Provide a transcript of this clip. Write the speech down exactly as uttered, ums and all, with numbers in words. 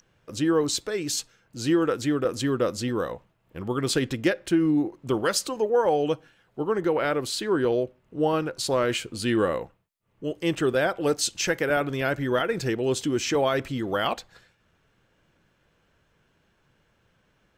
zero space zero dot zero dot zero dot zero. And we're going to say to get to the rest of the world, we're going to go out of serial one slash zero. We'll enter that. Let's check it out in the I P routing table. Let's do a show I P route.